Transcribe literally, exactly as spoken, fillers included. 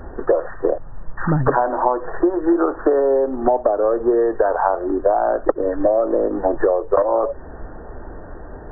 داشته. تنها چیزی رو که ما برای در حقیقت اعمال مجازات